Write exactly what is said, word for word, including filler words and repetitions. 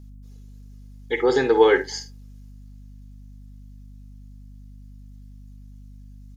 It was in the words.